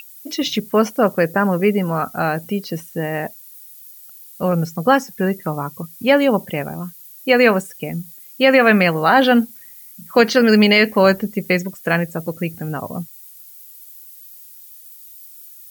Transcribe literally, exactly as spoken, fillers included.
Najčešći postao koje tamo vidimo a, tiče se, odnosno glasi prilike ovako. Je li ovo prijevara? Je li ovo scam? Je li ovaj mail lažan? Hoće li mi neko oteti Facebook stranica ako kliknem na ovo?